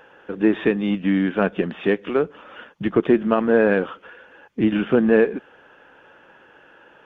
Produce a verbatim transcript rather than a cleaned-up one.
décennies du vingtième siècle. Du côté de ma mère, il venait